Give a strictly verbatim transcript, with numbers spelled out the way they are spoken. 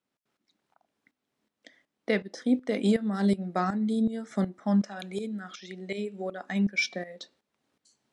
Der Betrieb der ehemaligen Bahnlinie von Pontarlier nach Gilley wurde eingestellt.